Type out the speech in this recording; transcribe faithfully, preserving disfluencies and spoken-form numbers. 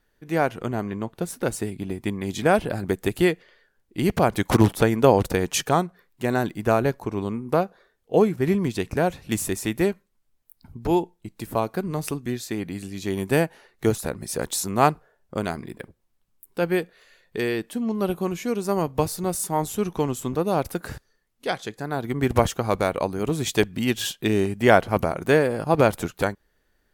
Diğer önemli noktası da sevgili dinleyiciler, elbette ki İYİ Parti kurultayında ortaya çıkan Genel İdare Kurulu'nda oy verilmeyecekler listesiydi. Bu ittifakın nasıl bir seyir izleyeceğini de göstermesi açısından önemliydi. Tabii e, tüm bunları konuşuyoruz ama basına sansür konusunda da artık gerçekten her gün bir başka haber alıyoruz. İşte bir e, diğer haberde Habertürk'ten